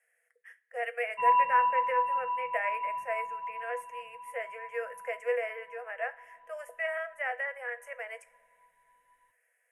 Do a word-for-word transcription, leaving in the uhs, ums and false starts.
घर पे घर पे काम करते वक्त हम अपने डाइट, एक्सरसाइज रूटीन और स्लीप शेड्यूल जो स्केड्यूल है जो हमारा, तो उस पर हम ज़्यादा ध्यान से मैनेज